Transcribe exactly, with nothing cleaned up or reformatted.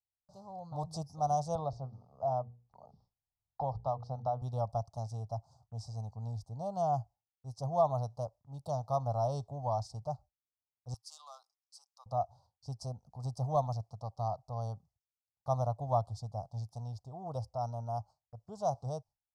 Mutta sitten mä näin sellaisen ää, kohtauksen tai videopätkän siitä, missä se niinku niisti nenää. Sitten se huomasi, että mikään kamera ei kuvaa sitä. Ja sitten silloin, sit tota, sit se, kun sit se huomasi, että tota, toi kamera kuvaakin sitä, niin sitten se niisti uudestaan nenää ja pysähtyi hetki.